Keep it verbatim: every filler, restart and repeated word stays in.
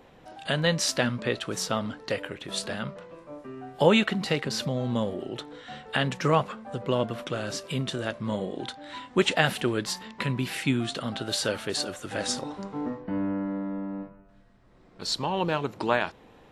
and then stamp it with some decorative stamp. Or you can take a small mould and drop the blob of glass into that mould, which afterwards can be fused onto the surface of the vessel. A small amount of glass